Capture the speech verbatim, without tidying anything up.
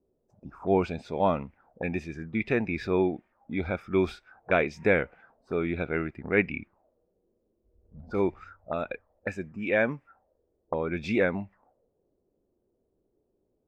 the force and so on. And this is a D twenty, so you have those guides there, so you have everything ready. So uh, as a D M or the G M,